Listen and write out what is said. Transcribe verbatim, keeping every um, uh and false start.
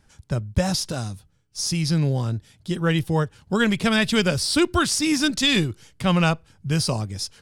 the best of season one. Get ready for it. We're going to be coming at you with a super season two coming up this August.